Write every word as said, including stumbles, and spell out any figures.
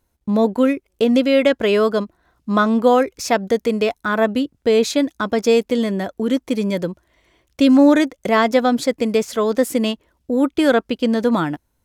Mogul എന്നിവയുടെ പ്രയോഗം Mongol ശബ്ദത്തിന്റെ അറബി, പേർഷ്യൻ അപചയത്തിൽ നിന്ന് ഉരുത്തിരിഞ്ഞതും തിമൂറിദ് രാജവംശത്തിന്റെ സ്രോതസ്സിനെ ഊട്ടിയുറപ്പിക്കുന്നതുമാണ്.